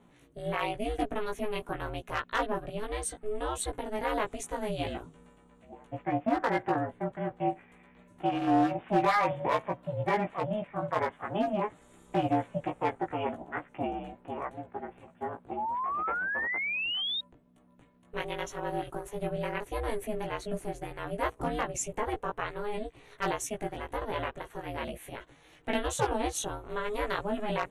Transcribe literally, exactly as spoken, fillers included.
La edil de Promoción Económica, Alba Briones, no se perderá la pista de hielo. Está deseo para todos. Yo creo que, que será y las actividades allí son para las familias, pero sí que es cierto que hay algunas que, que van por el centro de Mañana sábado el Concello Vilagarciano enciende las luces de Navidad con la visita de Papá Noel a las siete de la tarde a la Plaza de Galicia. Pero no solo eso, mañana vuelve la